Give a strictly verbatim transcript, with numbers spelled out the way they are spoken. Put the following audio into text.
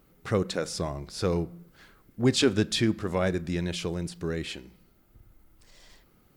protest song. So which of the two provided the initial inspiration?